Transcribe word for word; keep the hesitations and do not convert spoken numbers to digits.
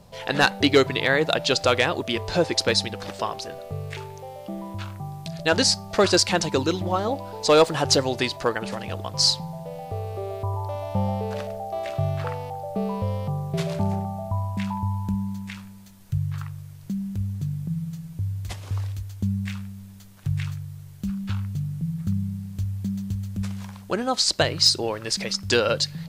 And that big open area that I just dug out would be a perfect space for me to put the farms in. Now this process can take a little while, so I often had several of these programs running at once. When enough space, or in this case dirt,